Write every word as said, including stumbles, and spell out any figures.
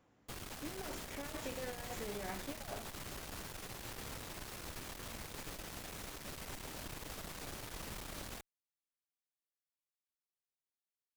You must try to get us when you are here.